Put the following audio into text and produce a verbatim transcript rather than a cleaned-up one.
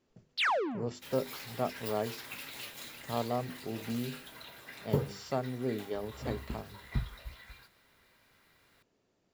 Roasted Duck Rice, Talam Ubi, and Shan Rui Yao Cai Tang.